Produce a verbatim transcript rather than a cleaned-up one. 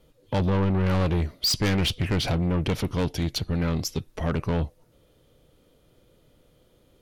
although in reality, Spanish speakers have no difficulty to pronounce the particle